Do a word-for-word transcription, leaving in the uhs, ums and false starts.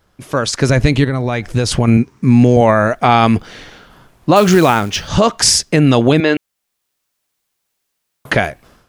first because I think you're going to like this one more. Um, Luxury Lounge, hooks in the women. Okay.